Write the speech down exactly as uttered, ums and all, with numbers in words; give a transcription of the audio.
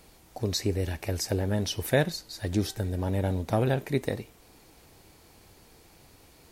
Considera que els elements oferts s'ajusten de manera notable al criteri.